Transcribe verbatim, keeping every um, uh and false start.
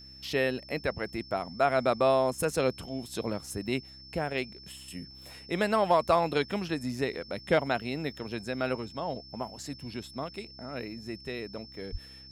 Shell, interprété par Barabbas. Ça se retrouve sur leur C D Carreg Su. Et maintenant, on va entendre, comme je le disais, ben, Cœur Marine. Comme je le disais, malheureusement, on, on s'est tout juste manqué. Hein? Ils étaient donc... Euh,